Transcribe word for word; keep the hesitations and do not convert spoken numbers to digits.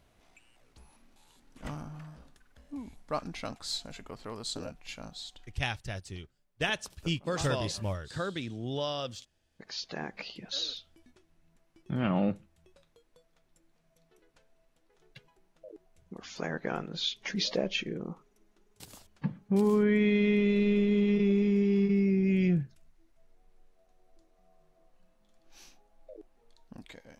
Uh, ooh, rotten chunks. I should go throw this in a chest. The calf tattoo. That's peak First Kirby of all, smart. Kirby loves... Stack, yes. No. More flare guns. Tree statue. Whee! Okay.